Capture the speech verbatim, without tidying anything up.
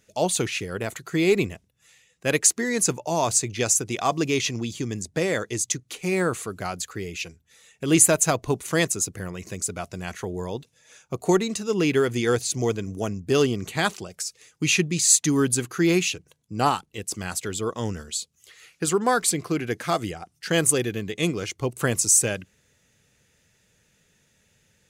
also shared after creating it. That experience of awe suggests that the obligation we humans bear is to care for God's creation. At least that's how Pope Francis apparently thinks about the natural world. According to the leader of the Earth's more than one billion Catholics, we should be stewards of creation, not its masters or owners. His remarks included a caveat. Translated into English, Pope Francis said,